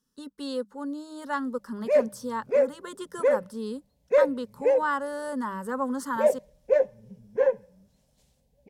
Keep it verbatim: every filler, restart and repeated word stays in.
E P F अ'नि रां बोखांनाय खान्थिया ओरैबायदि गोब्राब दि आं बेखौ आरो नाजाबावनो सानासै।